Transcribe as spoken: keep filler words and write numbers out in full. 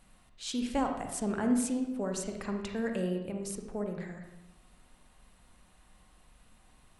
She felt that some unseen force had come to her aid and was supporting her.